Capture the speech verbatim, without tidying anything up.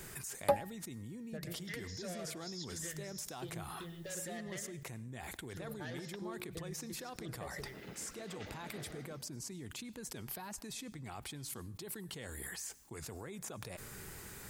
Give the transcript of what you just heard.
And everything you need to keep your business running with Stamps dot com. Seamlessly connect with every major marketplace and shopping cart. Schedule package pickups and see your cheapest and fastest shipping options from different carriers with rates up to